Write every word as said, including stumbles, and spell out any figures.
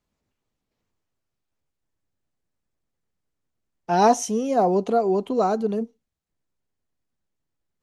Ah, sim, a outra, o outro lado, né?